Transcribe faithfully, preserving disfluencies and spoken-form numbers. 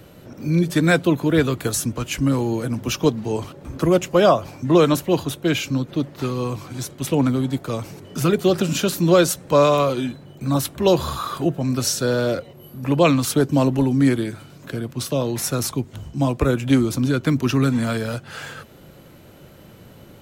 Niti ne toliko v redu, ker sem pač imel eno poškodbo. Drugače pa ja, bilo je nasploh uspešno tudi uh, iz poslovnega vidika. Za leto dva tisoč šestindvajset pa nasploh upam, da se globalno svet malo bolj umiri, ker je postal vse skupaj malo preveč divjo. Se mi zdi, da tempo življenja je